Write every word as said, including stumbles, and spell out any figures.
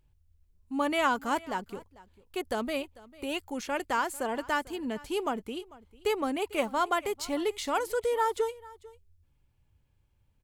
મને આઘાત લાગ્યો કે તમે તે કુશળતા સરળતાથી નથી મળતી તે મને કહેવા માટે છેલ્લી ક્ષણ સુધી રાહ જોઈ.